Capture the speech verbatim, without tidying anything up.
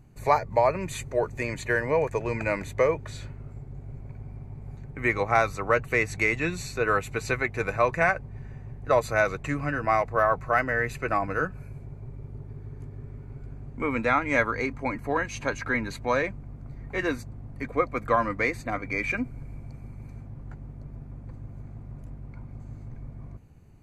Flat bottom, sport themed steering wheel with aluminum spokes. The vehicle has the red face gauges that are specific to the Hellcat. It also has a two hundred mile per hour primary speedometer. Moving down, you have your eight point four inch touchscreen display. It is equipped with Garmin Base navigation.